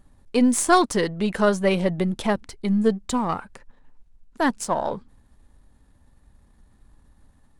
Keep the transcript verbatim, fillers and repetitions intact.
Insulted because they had been kept in the dark. That's all.